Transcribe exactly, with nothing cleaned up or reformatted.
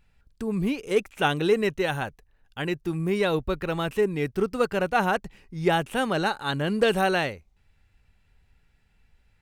तुम्ही एक चांगले नेते आहात आणि तुम्ही या उपक्रमाचे नेतृत्व करत आहात याचा मला आनंद झालाय.